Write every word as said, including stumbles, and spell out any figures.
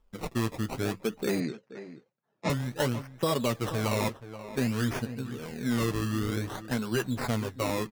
spiritual sake, but they, I've, I've thought about this a lot in recent, you know, and written some about